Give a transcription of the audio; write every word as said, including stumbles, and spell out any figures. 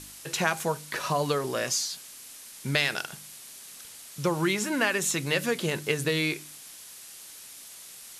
tap for colorless mana. The reason that is significant is they